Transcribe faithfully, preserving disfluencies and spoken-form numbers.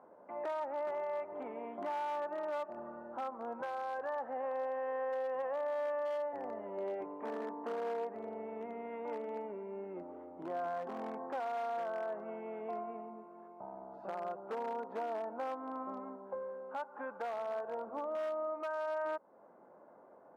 कहे कि यार अब हम ना रहे, एक तेरी यारी का ही सातों जन्म हकदार हूँ मैं।